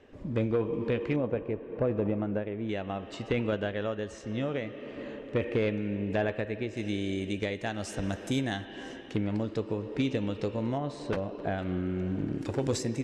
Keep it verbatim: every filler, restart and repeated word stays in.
Vengo per primo perché poi dobbiamo andare via, ma ci tengo a dare lode al Signore perché mh, dalla catechesi di, di Gaetano stamattina, che mi ha molto colpito e molto commosso, um, ho proprio sentito